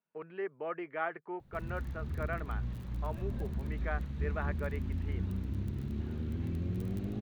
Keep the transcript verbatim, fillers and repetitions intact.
उनले बडीगार्डको कन्नड संस्करणमा अमुको भूमिका निर्वाह गरेकी थिइन्।